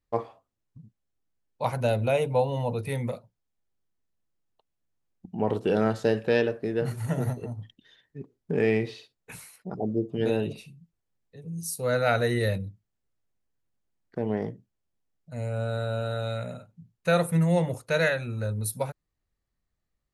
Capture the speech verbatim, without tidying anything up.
صح. واحدة قبلها يبقى هما مرتين بقى. مرتين انا سألتها لك ايه ده. ماشي، عدت منك. ماشي. السؤال عليا يعني. تمام. أه... تعرف مين هو مخترع المصباح؟